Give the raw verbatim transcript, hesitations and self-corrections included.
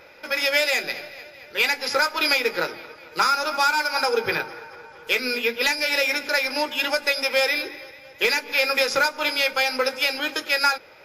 பெரிய வேலை இல்லை. எனக்கு சிறப்புரிமை இருக்கிறது. நான் ஒரு பாராளுமன்ற உறுப்பினர். என் இலங்கையில இருக்கிற இருநூற்றி இருபத்தி ஐந்து பேரில் எனக்கு என்னுடைய சிறப்புரிமையை பயன்படுத்தி என் வீட்டுக்கு என்னால்